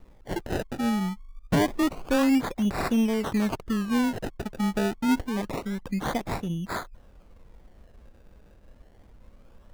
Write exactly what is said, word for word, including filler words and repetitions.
thirteen. Different forms and symbols must be used to convey intellectual conceptions.